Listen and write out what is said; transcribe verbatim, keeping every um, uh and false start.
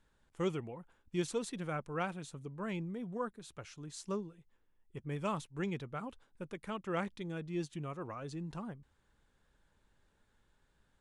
Furthermore, the associative apparatus of the brain may work especially slowly. It may thus bring it about that the counteracting ideas do not arise in time.